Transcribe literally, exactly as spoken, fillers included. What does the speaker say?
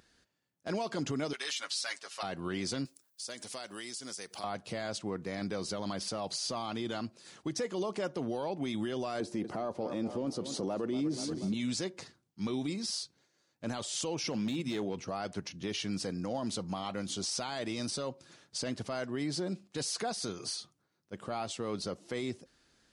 And welcome to another edition of Sanctified Reason. Sanctified Reason is a podcast where Dan Delzell and myself, Son Edom, we take a look at the world. We realize the powerful influence of celebrities, music, movies, and how social media will drive the traditions and norms of modern society. And so Sanctified Reason discusses the crossroads of faith